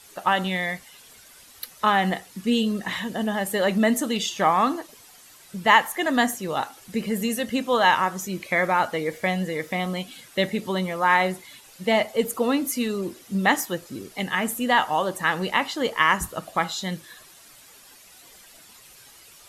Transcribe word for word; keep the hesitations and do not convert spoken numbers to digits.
on your, on being, I don't know how to say it, like mentally strong, that's going to mess you up, because these are people that obviously you care about. They're your friends, they're your family, they're people in your lives that it's going to mess with you. And I see that all the time. We actually asked a question